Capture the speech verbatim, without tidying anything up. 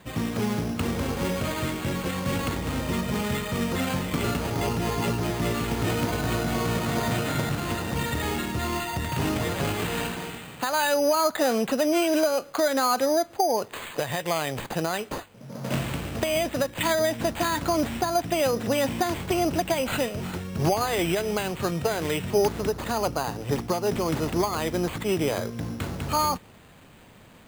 Hello, welcome to the New Look Granada Reports. The headlines tonight. Fears of a terrorist attack on Sellafield. We assess the implications. Why a young man from Burnley fought for the Taliban. His brother joins us live in the studio. Half